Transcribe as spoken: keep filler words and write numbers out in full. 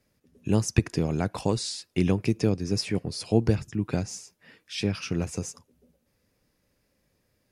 L'inspecteur Lacrosse et l'enquêteur des assurances Robert Lucas cherchent l'assassin.